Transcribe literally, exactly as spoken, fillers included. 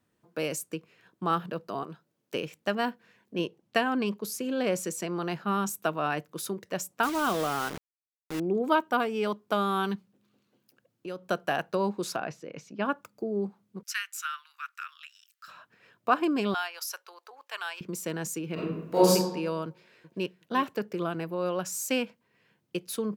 nopeasti mahdoton tehtävä. Niin tämä on niin kuin silleen se semmoinen haastavaa, että kun sun pitäisi tavallaan luvata jotain, jotta tämä touhu saisi edes jatkuu, mutta sä et saa luvata liikaa. Pahimmillaan, jos sä tuut uutena ihmisenä siihen positioon, niin lähtötilanne voi olla se, että sun